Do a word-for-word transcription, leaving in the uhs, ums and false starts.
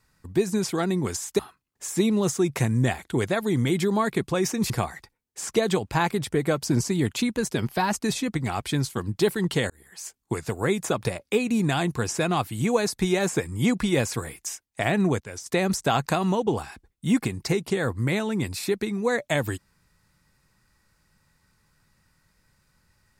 Business running with Stamp. Seamlessly connect with every major marketplace in Cart. Schedule package pickups and see your cheapest and fastest shipping options from different carriers. With rates up to eighty-nine percent off U S P S and U P S rates. And with the Stamps dot com mobile app, you can take care of mailing and shipping wherever.